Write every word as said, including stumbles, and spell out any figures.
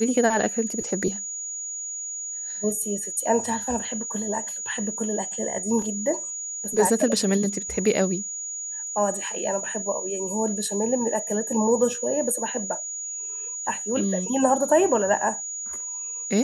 قولي كده على أكلة انت بتحبيها. بصي يا ستي، انت عارفه انا بحب كل الاكل، بحب كل الاكل القديم جدا. بس عايزه بالذات البشاميل اللي اقول انت بتحبيه قوي. اه دي حقيقه انا بحبه قوي. يعني هو البشاميل من الاكلات الموضه شويه بس بحبها. احكي، قول امم. تعمليه النهارده طيب ولا لا؟ ايه.